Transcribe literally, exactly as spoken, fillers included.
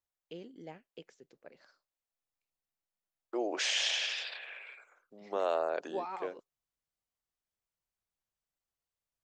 el, la ex de tu pareja. Ush, marica. Wow.